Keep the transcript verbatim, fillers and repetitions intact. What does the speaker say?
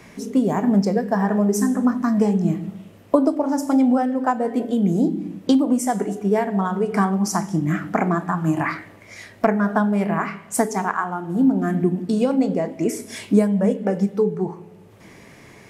ikhtiar menjaga keharmonisan rumah tangganya. Untuk proses penyembuhan luka batin ini, ibu bisa berikhtiar melalui kalung sakinah permata merah. Permata merah secara alami mengandung ion negatif yang baik bagi tubuh.